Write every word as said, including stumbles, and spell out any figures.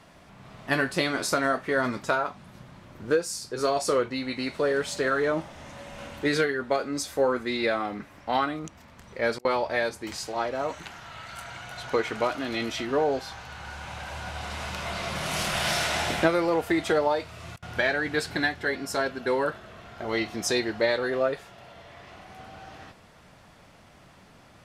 entertainment center up here on the top. This is also a D V D player stereo. These are your buttons for the um, awning as well as the slide out. Just push a button and in she rolls. Another little feature I like, battery disconnect right inside the door. That way you can save your battery life.